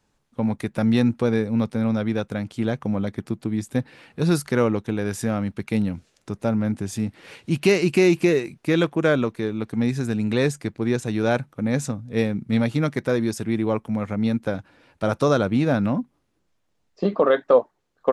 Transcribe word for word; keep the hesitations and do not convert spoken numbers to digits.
como que también puede uno tener una vida tranquila como la que tú tuviste. Eso es, creo, lo que le deseo a mi pequeño. Totalmente, sí. Y qué, y qué, y qué, qué locura lo que, lo que me dices del inglés, que podías ayudar con eso. Eh, me imagino que te ha debido servir igual como herramienta para toda la vida, ¿no? Sí, correcto.